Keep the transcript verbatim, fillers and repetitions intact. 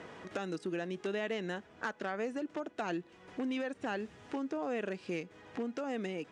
aportando su granito de arena a través del portal universal punto org punto m x.